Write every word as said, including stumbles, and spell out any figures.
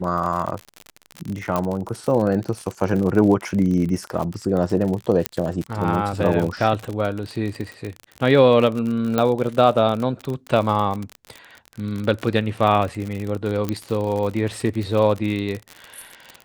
ma diciamo in questo momento sto facendo un rewatch di, di Scrubs, che è una serie molto vecchia, ma sì, non Ah, so se la beh, è un conosci. cult quello, sì, sì, sì, sì. No, io la- mh, l'avevo guardata non tutta, ma mh, un bel po' di anni fa, sì, mi ricordo che avevo visto diversi episodi.